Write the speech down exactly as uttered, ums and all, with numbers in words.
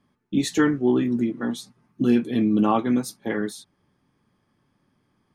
Eastern woolly lemurs live in monogamous pairs.